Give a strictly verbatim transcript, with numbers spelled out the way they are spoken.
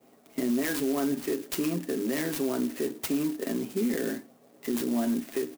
and there's one fifteenth, and there's one fifteenth, and here is one fifteenth.